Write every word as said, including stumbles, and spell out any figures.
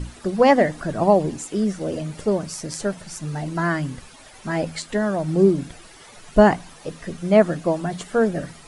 The weather could always easily influence the surface of my mind, my external mood, but it could never go much further.